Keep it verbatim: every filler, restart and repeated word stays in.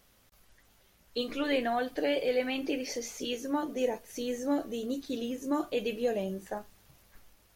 Include inoltre elementi di sessismo, di razzismo, di nichilismo e di violenza.